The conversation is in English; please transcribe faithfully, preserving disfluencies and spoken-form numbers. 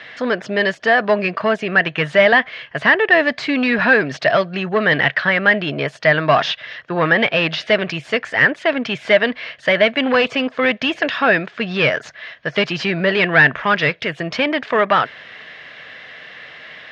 Settlements Minister Bonginkosi Madikizela has handed over two new homes to elderly women at Kayamandi near Stellenbosch. The women, aged seventy-six and seventy-seven, say they've been waiting for a decent home for years. The thirty-two million rand project is intended for about